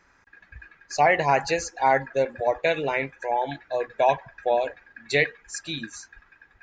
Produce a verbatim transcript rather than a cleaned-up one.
Side hatches at the water line form a dock for jet skis.